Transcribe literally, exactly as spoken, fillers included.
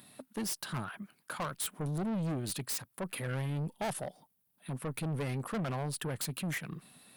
At this time, carts were little used except for carrying offal and for conveying criminals to execution.